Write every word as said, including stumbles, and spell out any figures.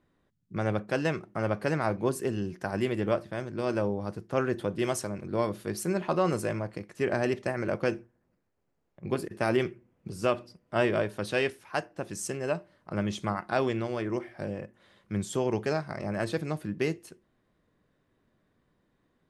ما انا بتكلم انا بتكلم على الجزء التعليمي دلوقتي، فاهم؟ اللي هو لو هتضطر توديه مثلا اللي هو في سن الحضانة زي ما ك- كتير اهالي بتعمل او كده. جزء التعليم بالظبط، ايوه ايوه. فشايف حتى في السن ده انا مش مع قوي ان هو يروح آه، من صغره كده. يعني انا شايف ان هو في البيت.